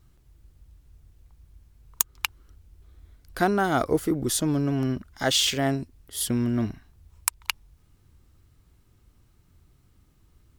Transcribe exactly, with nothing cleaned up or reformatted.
Kana a ofi bosom no mu ahyerɛn sum no mu.